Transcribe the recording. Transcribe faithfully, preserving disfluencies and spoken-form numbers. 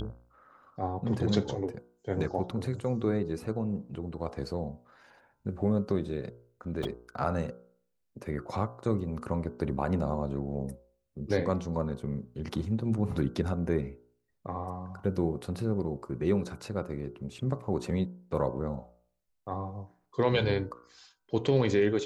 아, 보통 되는 책 것 정도 같아요. 되는 네, 거. 보통 책 음. 정도에 이제 세 권 정도가 돼서 근데 보면 또 이제 근데 안에 되게 과학적인 그런 것들이 많이 나와가지고 네. 중간중간에 좀 읽기 힘든 부분도 있긴 한데 아, 그래도 전체적으로 그 내용 자체가 되게 좀 신박하고 재밌더라고요. 아, 음, 그러면은 보통 이제 읽으신